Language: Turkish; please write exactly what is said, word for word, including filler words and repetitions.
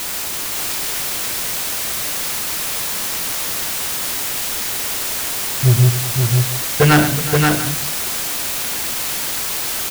Hı hı, hı hı. Ben, ben,